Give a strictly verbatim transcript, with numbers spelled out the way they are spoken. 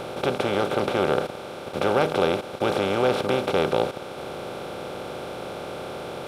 to your computer directly with a U S B cable.